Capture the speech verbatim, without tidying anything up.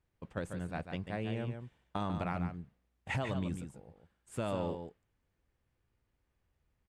a person as I think I am, um, but I'm hella musical. So